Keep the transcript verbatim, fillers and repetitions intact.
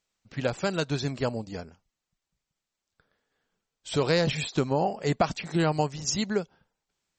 depuis la fin de la Deuxième Guerre mondiale. Ce réajustement est particulièrement visible